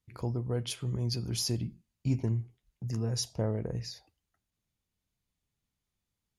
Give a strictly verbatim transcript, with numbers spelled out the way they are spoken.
They call the wretched remains of their city Eden, the last paradise.